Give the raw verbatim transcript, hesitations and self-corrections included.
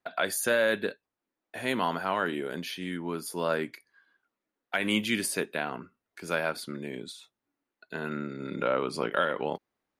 I said, "Hey, Mom, how are you?" And she was like, "I need you to sit down because I have some news." And I was like, "All right, well,